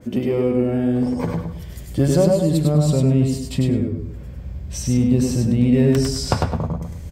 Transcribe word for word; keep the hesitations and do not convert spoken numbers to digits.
deodorant. This actually smells so nice too. See this Adidas